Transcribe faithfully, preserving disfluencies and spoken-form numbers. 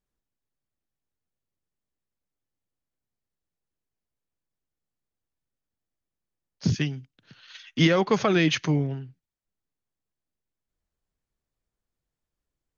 Sim. E é o que eu falei, tipo,